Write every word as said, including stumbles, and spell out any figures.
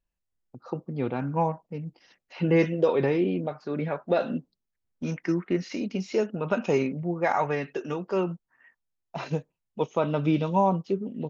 không có nhiều đồ ăn ngon nên thế nên đội đấy mặc dù đi học bận, nghiên cứu tiến sĩ, tiến sĩ mà vẫn phải mua gạo về tự nấu cơm. Một phần là vì nó ngon chứ cũng một